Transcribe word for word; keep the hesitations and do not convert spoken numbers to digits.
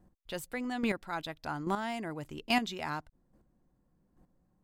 Just bring them your project online or with the Angie app,